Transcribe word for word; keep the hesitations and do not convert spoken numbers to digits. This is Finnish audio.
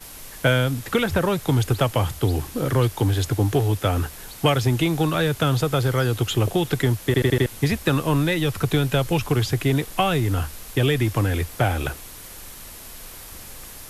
Kyllä sitä roikkumista tapahtuu, roikkumisesta kun puhutaan. Varsinkin kun ajetaan sataisen rajoituksella kuusikymmentä, niin sitten on ne, jotka työntää puskurissa kiinni aina ja ledipaneelit päällä.